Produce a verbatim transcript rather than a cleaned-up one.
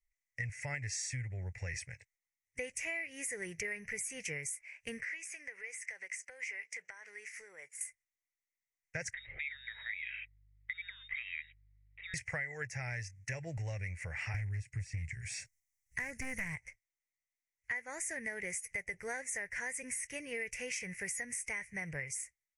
and find a suitable replacement. They tear easily during procedures, increasing the risk of exposure to bodily fluids. That's Please prioritize double gloving for high-risk procedures. I'll do that. I've also noticed that the gloves are causing skin irritation for some staff members.